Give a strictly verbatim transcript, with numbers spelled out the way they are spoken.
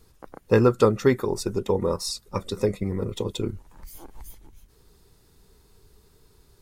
"They lived on treacle," said the Dormouse, after thinking a minute or two.